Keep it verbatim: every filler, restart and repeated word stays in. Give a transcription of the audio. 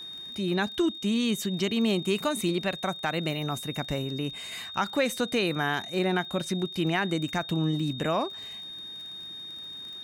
tutti i suggerimenti e i consigli per trattare bene i nostri capelli. A questo tema Elena Accorsi Buttini ha dedicato un libro